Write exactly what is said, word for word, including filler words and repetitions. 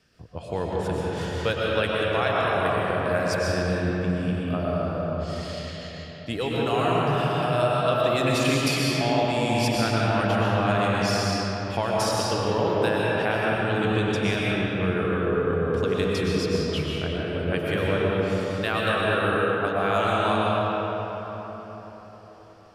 a horrible thing. But like the Bible has been the uh, the open arm uh, of the industry to all these kind of marginalized parts of the world that haven't really been tampered or played into as much. I, I feel like now that we're allowing